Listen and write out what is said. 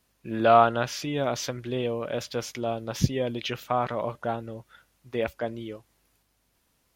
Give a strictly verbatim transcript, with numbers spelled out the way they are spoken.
La Nacia Asembleo estas la nacia leĝofara organo de Afganio.